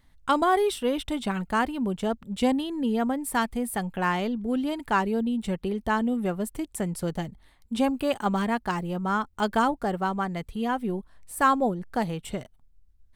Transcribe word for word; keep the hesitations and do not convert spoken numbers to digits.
અમારી શ્રેષ્ઠ જાણકારી મુજબ જનીન નિયમન સાથે સંકળાયેલ બુલિયન કાર્યોની જટિલતાનું વ્યવસ્થિત સંશોધન, જેમ કે અમારા કાર્યમાં અગાઉ કરવામાં નથી આવ્યું, સામૉલ કહે છે.